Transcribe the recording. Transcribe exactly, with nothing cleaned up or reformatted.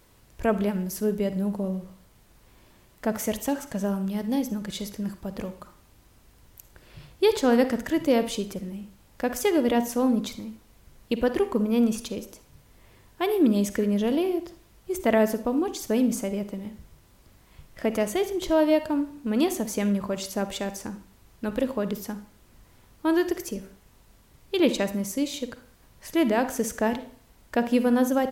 проблем на свою бедную голову, как в сердцах сказала мне одна из многочисленных подруг. Я человек открытый и общительный, как все говорят, солнечный, и подруг у меня не счесть. Они меня искренне жалеют и стараются помочь своими советами. Хотя с этим человеком мне совсем не хочется общаться, но приходится. Он детектив. Или частный сыщик, следак, сыскарь, как его назвать